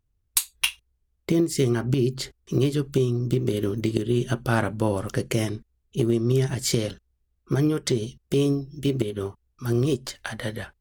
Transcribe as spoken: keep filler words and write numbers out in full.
Tin ceng abic ngec piny bibedo digri apar aboro keken i wi mia acel, ma nyuti piny bibedo ma ngic adada.